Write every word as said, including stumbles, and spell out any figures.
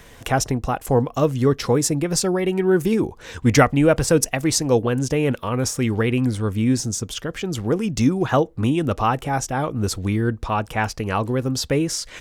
casting platform of your choice and give us a rating and review. We drop new episodes every single Wednesday, and honestly, ratings, reviews, and subscriptions really do help me and the podcast out in this weird podcasting algorithm space.